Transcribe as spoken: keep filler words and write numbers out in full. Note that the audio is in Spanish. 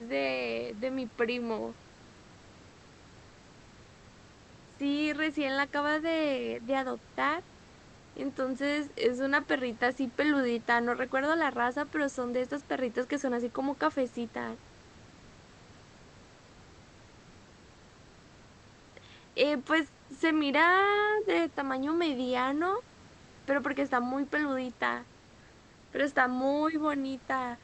de, de mi primo. Sí, recién la acaba de, de adoptar. Entonces es una perrita así peludita, no recuerdo la raza, pero son de estas perritas que son así como cafecitas. Eh, pues se mira de tamaño mediano, pero porque está muy peludita, pero está muy bonita.